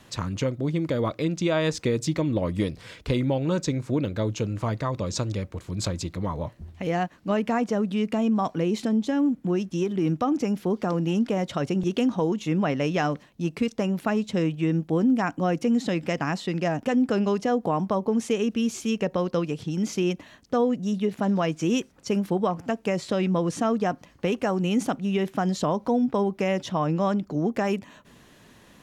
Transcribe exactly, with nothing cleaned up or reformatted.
殘障保險計劃 N D I S 嘅資金來源，期望咧政府能夠盡快交代新嘅撥款細節咁話。係啊，外界就預計莫里遜將會以聯邦政府舊年嘅財政已經好轉為理由，而決定廢除原本額外徵稅嘅打算嘅。根據澳洲廣播公司 A B C 嘅報導亦顯示，到二月份為止，政府獲得嘅稅務收入比舊年十二月份所公佈嘅財案估計